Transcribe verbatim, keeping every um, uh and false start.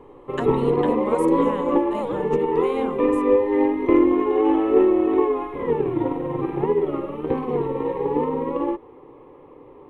I mean, I must have a hundred pounds.